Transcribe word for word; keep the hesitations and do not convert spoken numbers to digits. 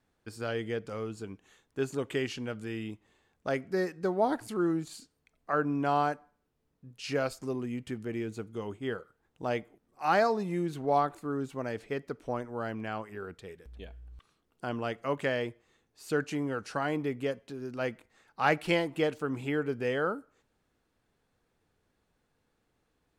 This is how you get those. And this location of the, like the, the walkthroughs are not just little YouTube videos of go here. Like I'll use walkthroughs when I've hit the point where I'm now irritated. Yeah. I'm like, okay, searching or trying to get to like, I can't get from here to there.